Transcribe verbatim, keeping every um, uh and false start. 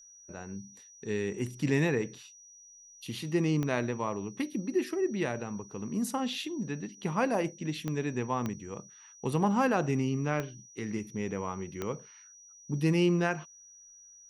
e, etkilenerek çeşitli deneyimlerle var olur. Peki bir de şöyle bir yerden bakalım. İnsan şimdi de dedi ki hala etkileşimlere devam ediyor. O zaman hala deneyimler elde etmeye devam ediyor. Bu deneyimler